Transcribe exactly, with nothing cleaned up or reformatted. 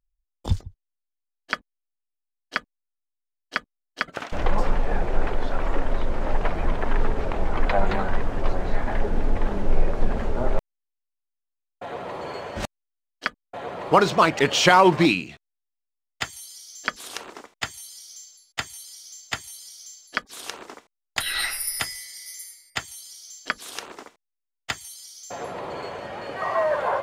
What is might? It shall be.